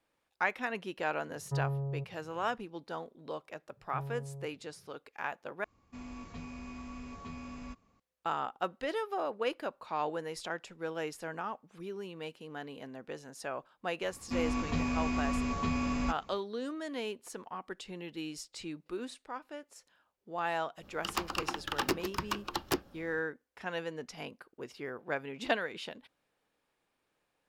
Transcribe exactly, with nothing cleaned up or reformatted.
I kind of geek out on this stuff because a lot of people don't look at the profits. They just look at the revenue. Uh, a bit of a wake-up call when they start to realize they're not really making money in their business. So my guest today is going to help us uh, illuminate some opportunities to boost profits while addressing places where maybe you're kind of in the tank with your revenue generation.